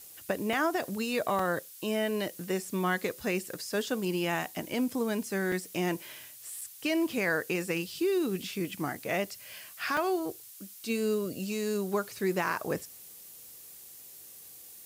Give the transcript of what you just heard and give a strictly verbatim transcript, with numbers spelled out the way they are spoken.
But now that we are in this marketplace of social media and influencers, and skincare is a huge, huge market, how do you work through that with